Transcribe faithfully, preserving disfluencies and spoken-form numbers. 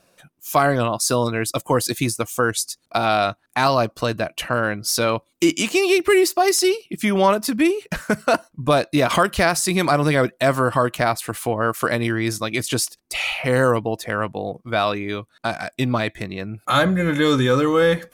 firing on all cylinders. Of course, if he's the first uh, ally played that turn. So it, it can get pretty spicy if you want it to be. But yeah, hard casting him, I don't think I would ever hard cast for four for any reason. Like, it's just terrible, terrible value, uh, in my opinion. I'm going to go the other way.